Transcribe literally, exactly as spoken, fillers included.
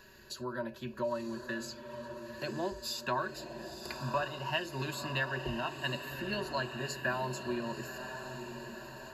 So we're going to keep going with this. It won't start, but it has loosened everything up, and it feels like this balance wheel is